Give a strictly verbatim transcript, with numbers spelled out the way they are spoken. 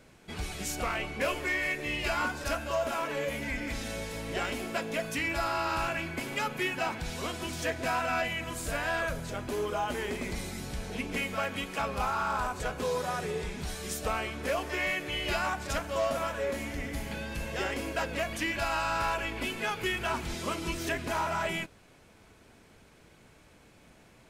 Está em meu D N A, te adorarei. E ainda quer tirar em minha vida, quando chegar aí no céu te adorarei. Ninguém vai me calar, te adorarei. Está em meu D N A, te adorarei. E ainda quer tirar em minha vida, quando chegar aí